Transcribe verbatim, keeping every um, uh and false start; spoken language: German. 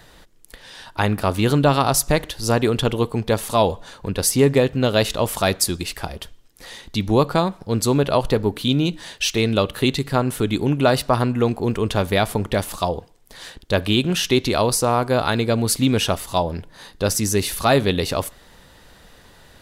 Ein gravierenderer Aspekt sei die Unterdrückung der Frau und das hier geltende Recht auf Freizügigkeit. Die Burka und somit auch der Burkini stehen laut Kritikern für die Ungleichbehandlung und Unterwerfung der Frau. Dagegen steht die Aussage einiger muslimischer Frauen, dass sie sich freiwillig auf